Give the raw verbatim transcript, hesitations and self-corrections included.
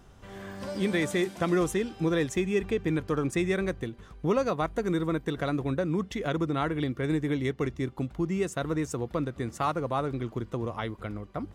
இன்றைய தமிழோசையில் முதலில் செய்தியறிக்கை, பின்னர் தொடரும் செய்தியரங்கத்தில் உலக வர்த்தக நிறுவனத்தில் கலந்து கொண்ட நூற்றி அறுபது நாடுகளின் பிரதிநிதிகள் ஏற்படுத்தியிருக்கும் புதிய சர்வதேச ஒப்பந்தத்தின் சாதக பாதகங்கள் குறித்த ஒரு ஆய்வுக் கண்ணோட்டம்,